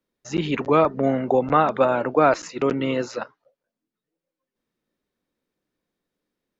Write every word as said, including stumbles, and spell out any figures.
Abazihirwa mu ngoma ba Rwasiro neza